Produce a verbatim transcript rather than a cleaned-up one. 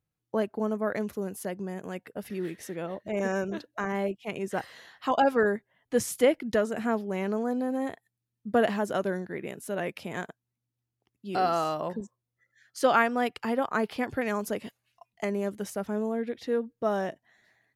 like one of our influence segment like a few weeks ago, and I can't use that. However, the stick doesn't have lanolin in it, but it has other ingredients that I can't use. Oh. So I'm like, I don't, I can't pronounce like any of the stuff I'm allergic to, but